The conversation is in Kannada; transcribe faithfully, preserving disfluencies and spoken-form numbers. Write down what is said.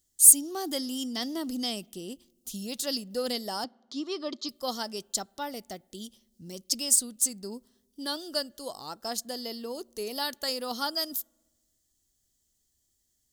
ಸಿನ್ಮಾದಲ್ಲಿ ನನ್ ಅಭಿನಯಕ್ಕೆ ಥಿಯೇಟ್ರಲ್ಲಿದ್ದೋರೆಲ್ಲ ಕಿವಿಗಡಚಿಕ್ಕೋ ಹಾಗೆ ಚಪ್ಪಾಳೆ ತಟ್ಟಿ ಮೆಚ್ಗೆ ಸೂಚ್ಸಿದ್ದು ನಂಗಂತೂ ಆಕಾಶ್ದಲ್ಲೆಲ್ಲೋ ತೇಲಾಡ್ತಾ ಇರೋ ಹಾಗನ್ಸ್